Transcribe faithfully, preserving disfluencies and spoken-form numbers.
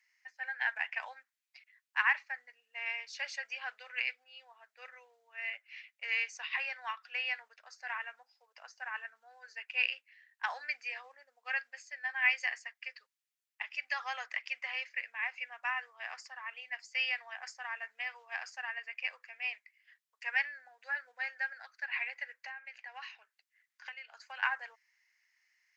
مثلًا أبقى كأم عارفة إن الشاشة دي هتضر ابني وهتضره آآ صحيًا وعقليًا وبتأثّر على مُخّه وبتأثّر على نموّه الذكائي، أقوم مدّياه له لمجرد بس إن أنا عايزة أسكّته. أكيد ده غلط، أكيد ده هيفرق معاه فيما بعد وهيأثّر عليه نفسيًا وهيأثّر على دماغه وهيأثّر على ذكائه كمان. وكمان موضوع الموبايل ده من أكتر الحاجات اللي بتعمل توحُّد، بتخلّي الأطفال قاعدة لوحدها.